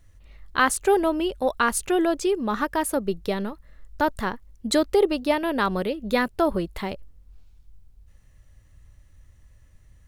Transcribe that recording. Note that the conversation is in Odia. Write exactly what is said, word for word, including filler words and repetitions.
ଆଷ୍ଟ୍ରୋନୋମି ଓ ଆଷ୍ଟ୍ରୋଲୋଜି ମହାକାଶ ବିଜ୍ଞାନ ତଥା ଜ୍ୟୋତିର୍ବିଜ୍ଞାନ ନାମରେ ଜ୍ଞାତ ହୋଇଥାଏ ।